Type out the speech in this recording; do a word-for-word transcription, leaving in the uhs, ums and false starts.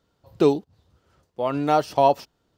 বন্যা সব